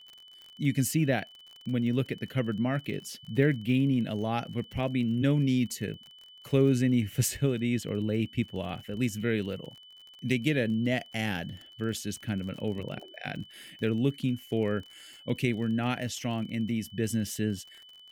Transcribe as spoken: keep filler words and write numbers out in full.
You can see that when you look at the covered markets, they're gaining a lot, but probably no need to close any facilities or lay people off, at least very little. They get a net add versus kind of an overlap add. They're looking for, okay, we're not as strong in these businesses.